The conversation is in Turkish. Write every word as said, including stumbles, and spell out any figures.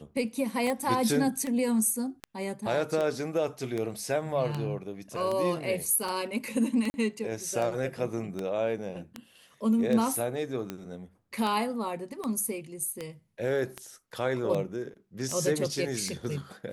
Peki hayat ağacını Bütün hatırlıyor musun? Hayat hayat ağacı. ağacını da hatırlıyorum. Sen vardı Ya. orada bir tane O değil mi? efsane kadın. Çok güzel bir Efsane kadın. kadındı aynen. Ya Onun Mas efsaneydi o dönemi. Kyle vardı değil mi onun sevgilisi? Evet, Kyle O, vardı. Biz o da Sam çok için yakışıklıydı. izliyorduk.